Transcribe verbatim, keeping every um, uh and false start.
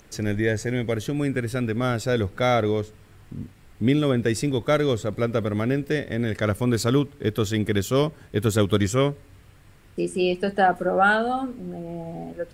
En el día de ayer me pareció muy interesante, más allá de los cargos, mil noventa y cinco cargos a planta permanente en el escalafón de salud. ¿Esto se ingresó? ¿Esto se autorizó? Sí, sí, esto está aprobado. Eh,